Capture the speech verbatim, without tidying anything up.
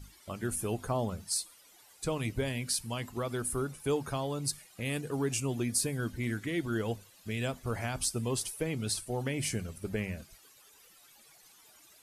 under Phil Collins. Tony Banks, Mike Rutherford, Phil Collins, and original lead singer Peter Gabriel made up perhaps the most famous formation of the band.